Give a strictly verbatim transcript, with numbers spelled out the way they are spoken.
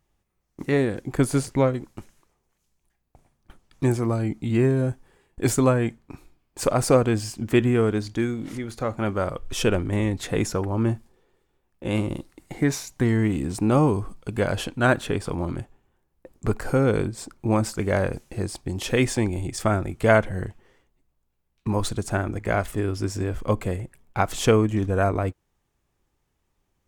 Yeah, because it's like, it's like, yeah, it's like, so I saw this video of this dude, he was talking about, should a man chase a woman? And his theory is no, a guy should not chase a woman, because once the guy has been chasing and he's finally got her, most of the time the guy feels as if, okay, I've showed you that I like